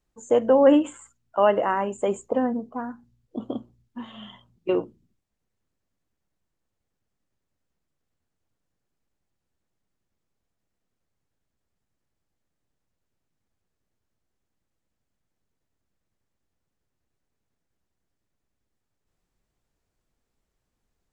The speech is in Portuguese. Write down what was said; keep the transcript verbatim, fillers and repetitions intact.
C dois. Olha, ah, isso é estranho, tá? Eu,